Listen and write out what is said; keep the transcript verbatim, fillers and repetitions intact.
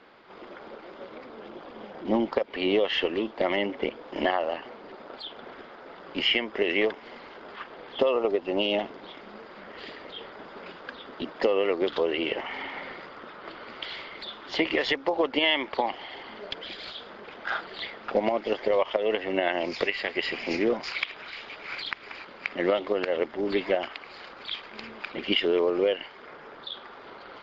Nunca pidió absolutamente nada y siempre dio todo lo que tenía y todo lo que podía. Sé que hace poco tiempo, como otros trabajadores de una empresa que se fundió, el Banco de la República me quiso devolver